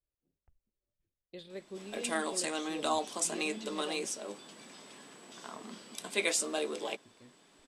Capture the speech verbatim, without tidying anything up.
Es Eternal Sailor Moon doll, plus I need the money, so um, I figure somebody would like